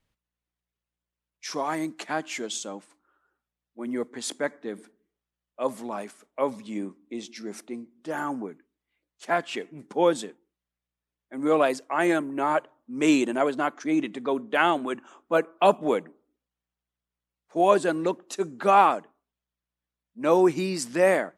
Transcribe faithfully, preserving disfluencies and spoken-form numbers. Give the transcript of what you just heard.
Try and catch yourself when your perspective of life, of you, is drifting downward. Catch it and pause it and realize I am not made and I was not created to go downward, but upward. Pause and look to God. Know He's there.